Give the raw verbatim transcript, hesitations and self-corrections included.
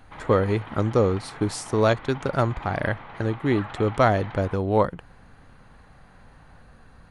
Tory and those who selected the umpire and agreed to abide by the award.